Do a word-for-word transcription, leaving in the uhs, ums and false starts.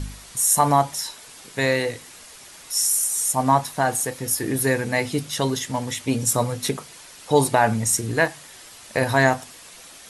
sanat ve sanat felsefesi üzerine hiç çalışmamış bir insanın çıkıp poz vermesiyle e, hayat